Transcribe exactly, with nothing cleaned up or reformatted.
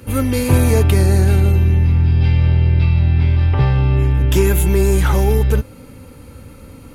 for me again. Give me hope and